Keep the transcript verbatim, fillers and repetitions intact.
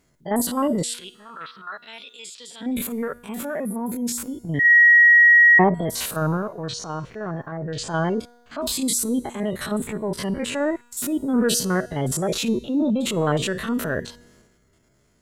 That's why the Sleep Number Smart Bed is designed for your ever-evolving sleep needs. A bed that's firmer or softer on either side helps you sleep at a comfortable temperature. Sleep Number Smart Beds let you individualize your comfort.